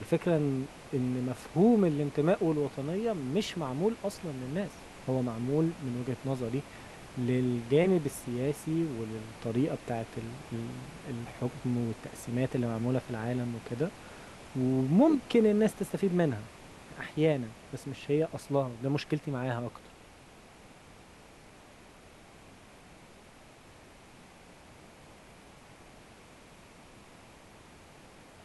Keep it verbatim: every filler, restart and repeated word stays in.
الفكرة إن, إن مفهوم الانتماء والوطنية مش معمول أصلا للناس، هو معمول من وجهة نظري للجانب السياسي وللطريقة بتاعت الحكم والتقسيمات اللي معمولة في العالم وكده، وممكن الناس تستفيد منها أحيانا بس مش هي أصلها. ده مشكلتي معاها أكتر.